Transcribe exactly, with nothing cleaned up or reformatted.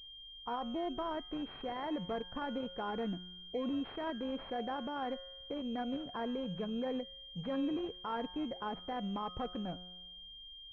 आबोबा ते शैल बरखा दे कारण ओडिशा दे सदाबहार ते नमी आह्ले जंगल जंगली आर्किड आस्तै माफक न।